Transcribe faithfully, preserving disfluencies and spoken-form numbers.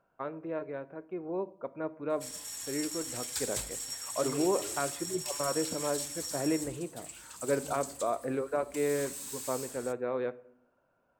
बांध दिया गया था कि वो अपना पूरा शरीर को ढक के रखे और वो एक्चुअली हमारे समाज में पहले नहीं था। अगर आप अ, एलोरा के गुफा में चला जाओ या